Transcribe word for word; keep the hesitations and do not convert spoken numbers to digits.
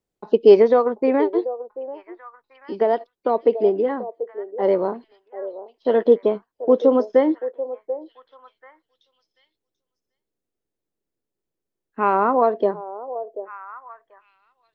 काफी तेज है ज्योग्राफी में। गलत टॉपिक ले लिया। अरे वाह। चलो ठीक है, पूछो मुझसे। हाँ और क्या।